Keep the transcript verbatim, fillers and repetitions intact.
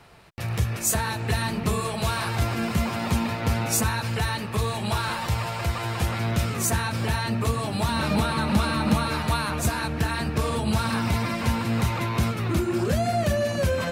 Ça plane pour moi. Ça plane pour moi. Ça plane pour moi, moi, moi, moi, moi. Ça plane pour moi.